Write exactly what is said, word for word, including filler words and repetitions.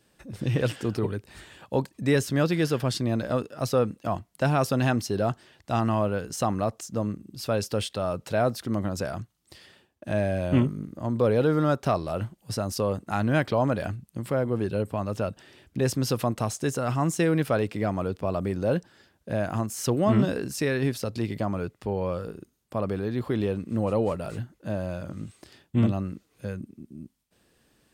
Helt otroligt. Och det som jag tycker är så fascinerande, alltså, ja, det här är alltså en hemsida där han har samlat de Sveriges största träd, skulle man kunna säga. Eh, mm. Han började väl med tallar och sen så, nej, nu är jag klar med det. Nu får jag gå vidare på andra träd. Men det som är så fantastiskt, han ser ungefär lika gammal ut på alla bilder. Eh, hans son mm. ser hyfsat lika gammal ut på, på alla bilder. Det skiljer några år där. Eh, mm. Mellan... Eh,